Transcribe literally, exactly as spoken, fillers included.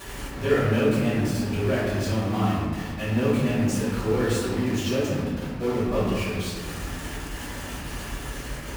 There are no canons to direct his own mind, and no canons that coerce the reader's judgment or the publisher's.